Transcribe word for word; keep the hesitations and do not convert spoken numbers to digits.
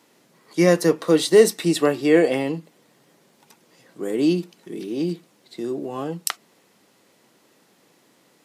you have to push this piece right here and ready, three, two, one.